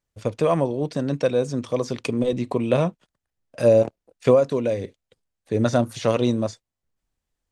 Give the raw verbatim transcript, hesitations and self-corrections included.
فبتبقى مضغوط ان انت لازم تخلص الكميه دي كلها آه، في وقت قليل، في مثلا في شهرين مثلا.